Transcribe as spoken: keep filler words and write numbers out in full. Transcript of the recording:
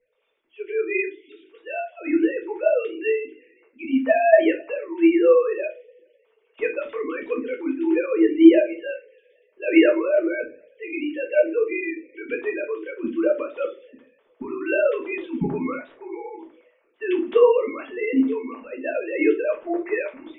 Yo creo que ya había una época donde gritar y hacer ruido era cierta forma de contracultura. Hoy en día quizás la vida moderna te grita tanto que de repente la contracultura pasa por un lado que es un poco más como seductor, más lento, más bailable. Hay otras búsquedas musicales